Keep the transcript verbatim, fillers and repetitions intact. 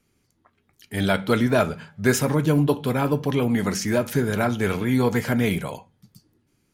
En la actualidad desarrolla un doctorado por la Universidad Federal de Río de Janeiro.